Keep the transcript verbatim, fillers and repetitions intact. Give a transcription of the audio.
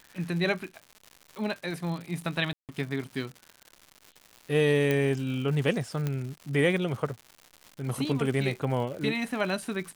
entendía la, una, es como instantáneamente porque es divertido. Eh, los niveles son, diría que es lo mejor. El mejor sí, punto que tiene. Como tiene ese balance de